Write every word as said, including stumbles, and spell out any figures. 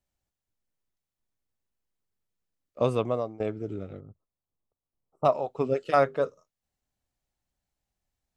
O zaman anlayabilirler, evet. Ha, okuldaki arka...